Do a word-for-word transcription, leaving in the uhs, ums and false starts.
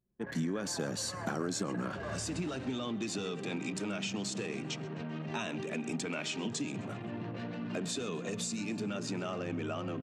U S S Arizona. A city like Milan deserved an international stage and an international team. And so F C Internazionale Milano